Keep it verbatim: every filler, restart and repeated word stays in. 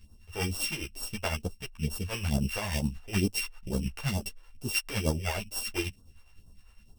They cheat about the thickness of a man's arm, which, when cut, distil a white sweet